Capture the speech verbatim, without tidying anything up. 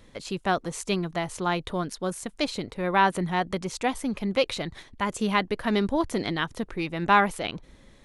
That she felt the sting of their sly taunts was sufficient to arouse in her the distressing conviction that he had become important enough to prove embarrassing.